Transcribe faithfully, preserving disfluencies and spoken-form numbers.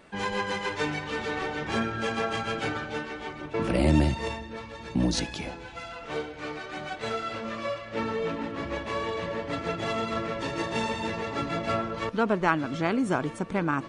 Vreme muzike. Dobar dan vam želi Zorica Premata.